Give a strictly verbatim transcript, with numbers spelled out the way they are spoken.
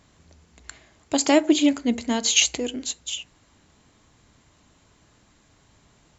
поставь будильник на пятнадцать четырнадцать